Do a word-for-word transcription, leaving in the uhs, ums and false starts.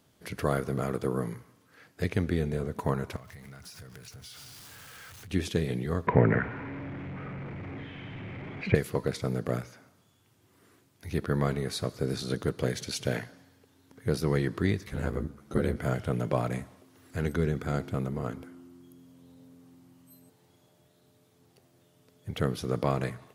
to drive them out of the room. They can be in the other corner talking, that's their business. But you stay in your corner. Stay focused on the breath. And keep reminding yourself that this is a good place to stay. Because the way you breathe can have a good impact on the body and a good impact on the mind. In terms of the body,